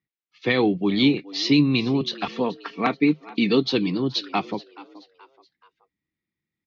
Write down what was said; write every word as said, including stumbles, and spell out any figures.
Feu bullir cinc minuts a foc ràpid i dotze minuts a foc lent.